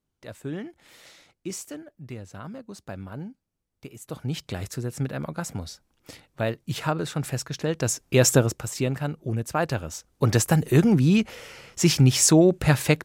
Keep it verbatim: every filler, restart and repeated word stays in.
erfüllen. Ist denn der Samenerguss beim Mann, der ist doch nicht gleichzusetzen mit einem Orgasmus? Weil ich habe es schon festgestellt, dass Ersteres passieren kann ohne Zweiteres. Und das dann irgendwie sich nicht so perfekt